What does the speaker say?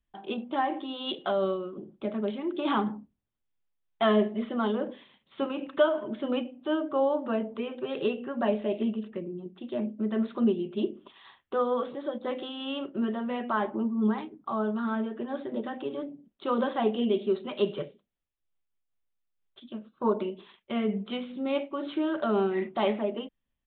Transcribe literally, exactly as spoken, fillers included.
एक था कि अ, क्या था क्वेश्चन कि हाँ अ, जैसे मान लो सुमित का सुमित को बर्थडे पे एक बाईसाइकिल गिफ्ट करनी है, ठीक है? मतलब उसको मिली थी। तो उसने सोचा कि मतलब वह पार्क में घूमाए और वहाँ जाके ना उसने देखा कि जो चौदह साइकिल देखी उसने एक जैसी, ठीक है? चौदह अ, जिसमें कुछ अ, ट्राईसाइकिल